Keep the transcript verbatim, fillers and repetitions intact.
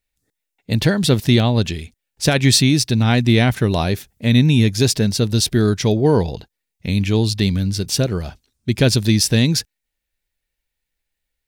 In terms of theology, Sadducees denied the afterlife and any existence of the spiritual world, angels, demons, et cetera. Because of these things,